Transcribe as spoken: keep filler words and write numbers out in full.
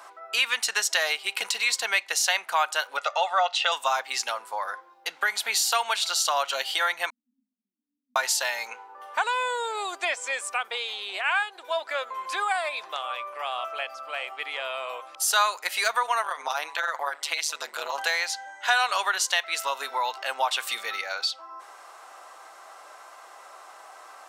Even to this day, he continues to make the same content with the overall chill vibe he's known for. It brings me so much nostalgia hearing him by saying, "Hello, this is Stampy, and welcome to a Minecraft Let's Play video." So, if you ever want a reminder or a taste of the good old days, head on over to Stampy's lovely world and watch a few videos.